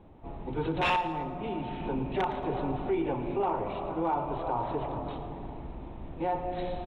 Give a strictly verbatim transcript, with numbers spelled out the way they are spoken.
It was a time when peace and justice and freedom flourished throughout the star systems. Yet,